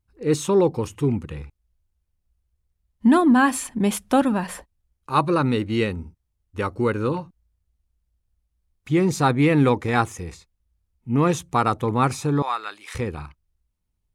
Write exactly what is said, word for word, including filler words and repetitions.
Es solo costumbre. No más, me estorbas. Háblame bien, ¿de acuerdo? Piensa bien lo que haces. No es para tomárselo a la ligera.